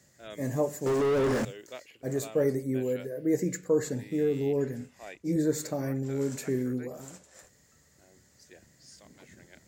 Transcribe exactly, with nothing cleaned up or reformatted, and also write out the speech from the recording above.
um, and helpful, Lord. And so I just pray that you would uh, be with each person here, Lord, and use this time, Lord, to uh,